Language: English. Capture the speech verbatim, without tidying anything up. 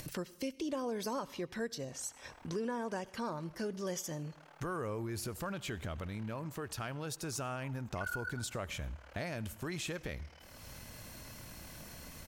for fifty dollars off your purchase. Blue Nile dot com, code LISTEN. Burrow is a furniture company known for timeless design and thoughtful construction, and free shipping.